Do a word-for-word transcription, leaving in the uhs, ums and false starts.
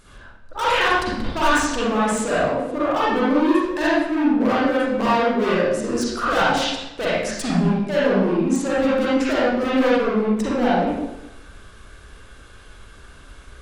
I have to plaster myself, for I believe every one of my ribs is crushed thanks to the enemies that have been trampling over me tonight.